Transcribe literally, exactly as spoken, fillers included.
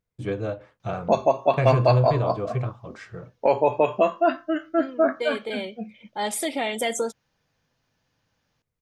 觉得，嗯，但是它的味道就非常好吃。嗯，对对，呃，四川人在做